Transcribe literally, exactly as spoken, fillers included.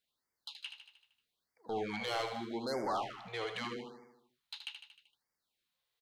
òun ní agogo mẹ́wàá ní ọjọ́rú.